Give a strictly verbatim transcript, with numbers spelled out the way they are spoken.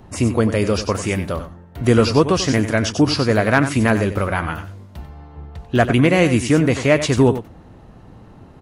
cincuenta y dos por ciento, de los votos en el transcurso de la gran final del programa. La primera edición de G H Duo